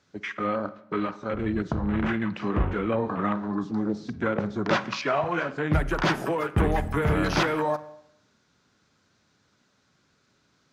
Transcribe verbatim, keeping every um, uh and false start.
بالاخره یه جا میبینیم تو رو دلا رنگ و روز میرسید درجه بکی شاولت این نگه تو خودت تو ما پیش